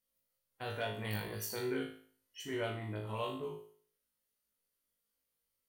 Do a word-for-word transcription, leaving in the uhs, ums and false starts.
Eltelt néhány esztendő, s mivel minden halandó,